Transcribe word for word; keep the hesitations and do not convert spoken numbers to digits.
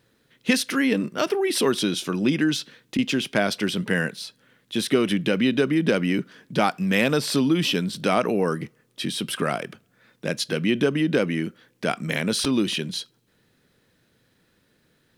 history, and other resources for leaders, teachers, pastors, and parents. Just go to w w w dot manna solutions dot org to subscribe. That's w w w dot manna solutions dot org.